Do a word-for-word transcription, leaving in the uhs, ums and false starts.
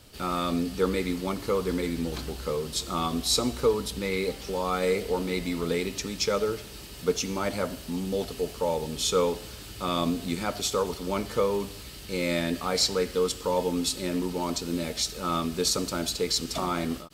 Um, there may be one code, there may be multiple codes. Um, some codes may apply or may be related to each other, but you might have multiple problems. So um, you have to start with one code and isolate those problems and move on to the next. Um, this sometimes takes some time.